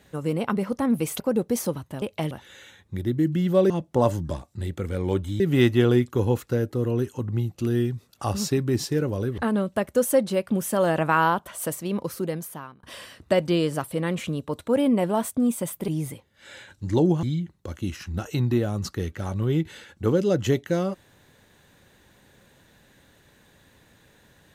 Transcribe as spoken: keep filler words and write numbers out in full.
noviny, aby ho tam vyslal dopisovateli L. Kdyby bývala plavba nejprve lodí, věděli, koho v této roli odmítli, asi by si rvali. Ano, tak to se Jack musel rvát se svým osudem sám. Tedy za finanční podpory nevlastní sestry Easy. Dlouhý, pak již na indiánské kánoji, dovedla Jacka